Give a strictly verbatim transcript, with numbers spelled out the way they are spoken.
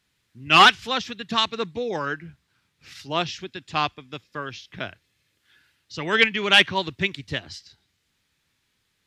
Not flush with the top of the board, flush with the top of the first cut. So we're going to do what I call the pinky test.